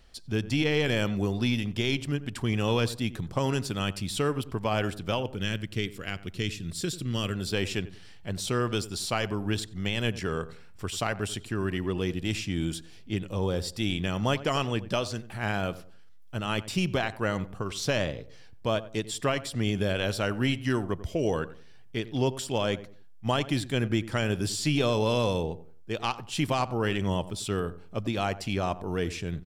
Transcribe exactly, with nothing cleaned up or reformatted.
The D A and M will lead engagement between O S D components and I T service providers, develop and advocate for application and system modernization, and serve as the cyber risk manager for cybersecurity-related issues in O S D. Now, Mike Donnelly doesn't have an I T background per se, but it strikes me that as I read your report, it looks like Mike is going to be kind of the C O O, the Chief Operating Officer of the I T operation